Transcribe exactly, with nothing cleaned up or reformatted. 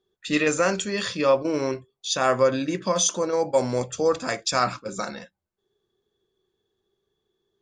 پیرزن توی خیابون شلوار لی پاش کنه و با موتور تک چرخ بزنه.